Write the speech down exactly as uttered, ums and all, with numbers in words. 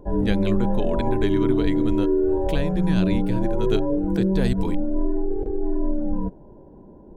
ഞങ്ങളുടെ കോഡിന്റെ ഡെലിവറി വൈകുമെന്ന് ക്ലയന്റിനെ അറിയിക്കാതിരുന്നത് തെറ്റായിപ്പോയി.